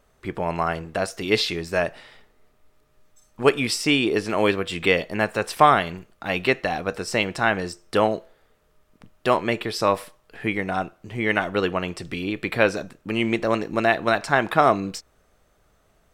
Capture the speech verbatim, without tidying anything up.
people online. That's the issue, is that what you see isn't always what you get, and that that's fine. I get that, but at the same time, is don't don't make yourself who you're not who you're not really wanting to be, because when you meet that when when that when that time comes,